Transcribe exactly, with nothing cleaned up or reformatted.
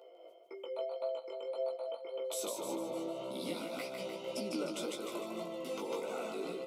Co, jak i dlaczego? Porady